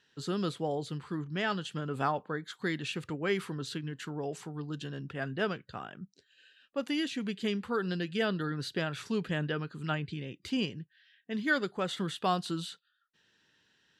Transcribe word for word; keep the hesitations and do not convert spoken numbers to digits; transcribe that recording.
as well as improved management of outbreaks, create a shift away from a signature role for religion in pandemic time. But the issue became pertinent again during the Spanish flu pandemic of nineteen eighteen, and here the question response is,